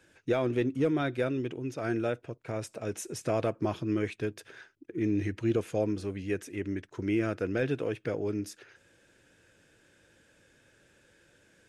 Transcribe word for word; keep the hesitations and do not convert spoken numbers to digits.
Ja, und wenn ihr mal gern mit uns einen Live-Podcast als Startup machen möchtet, in hybrider Form, so wie jetzt eben mit Cumea, dann meldet euch bei uns.